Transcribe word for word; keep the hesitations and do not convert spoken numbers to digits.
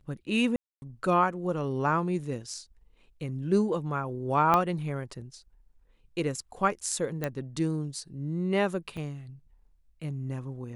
But even if God would allow me this, in lieu of my wild inheritance, it is quite certain that the Dunes never can and never will.